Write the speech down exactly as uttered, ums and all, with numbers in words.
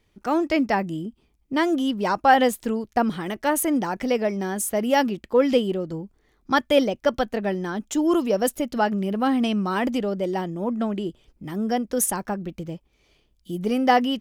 Accountant ಆಗಿ, ನಂಗ್ ಈ ವ್ಯಾಪಾರಸ್ಥ್ರು ತಮ್ ಹಣಕಾಸಿನ್ ದಾಖಲೆಗಳ್ನ ಸರ್ಯಾಗ್ ಇಟ್ಕೊಳ್ದೇ ಇರೋದು ಮತ್ತೆ ಲೆಕ್ಕಪತ್ರಗಳ್ನ ಚೂರೂ ವ್ಯವಸ್ಥಿತ್ವಾಗ್ ನಿರ್ವಹಣೆ ಮಾಡ್ದಿರೋದೆಲ್ಲ ನೋಡ್ನೋಡಿ ನಂಗಂತೂ ಸಾಕಾಗ್ಬಿಟ್ಟಿದೆ. ಇದ್ರಿಂದಾಗಿ